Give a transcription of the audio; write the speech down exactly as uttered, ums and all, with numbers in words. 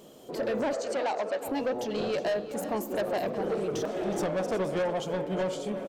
Właściciela obecnego, czyli Tyską Strefę Ekonomiczną. I co, miasto rozwiało Wasze wątpliwości?